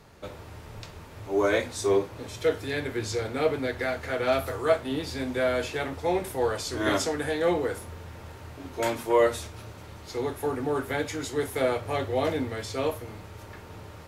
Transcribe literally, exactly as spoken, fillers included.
away. So and she took the end of his uh, nubbin that got cut off at Rutney's, and uh, she had him cloned for us, so we yeah. got someone to hang out with. And cloned for us. So look forward to more adventures with uh, Pug One and myself, and